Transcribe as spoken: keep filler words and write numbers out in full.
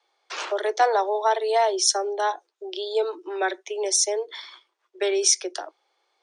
Horretan lagungarria izan da Guillem Martinezen bereizketa.